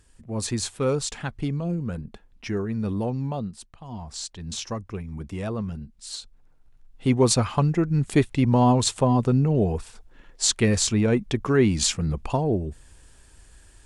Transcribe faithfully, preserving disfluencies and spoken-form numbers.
was his first happy moment during the long months passed in struggling with the elements. He was a hundred and fifty miles farther north, scarcely eight degrees from the pole.